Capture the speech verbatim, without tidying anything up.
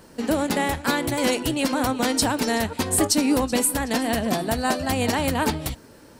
Donde Ana, inima mă îngeamnă să ce iubesc, nana, la la la la la.